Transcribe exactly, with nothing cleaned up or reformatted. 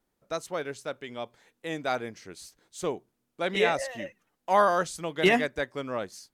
That's why they're stepping up in that interest. So let me yeah. ask you, are Arsenal going to yeah. get Declan Rice?